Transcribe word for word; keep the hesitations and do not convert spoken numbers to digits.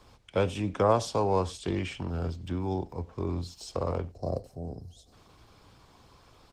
Ajigasawa Station has dual opposed side platforms.